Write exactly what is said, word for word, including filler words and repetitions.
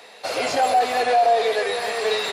İnşallah yine bir araya geliriz.